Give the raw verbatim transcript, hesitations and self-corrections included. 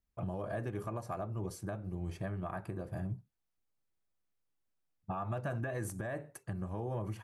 اما هو قادر يخلص على ابنه، بس ده ابنه مش هيعمل معاه كده، فاهم؟ عامة ده اثبات ان هو مفيش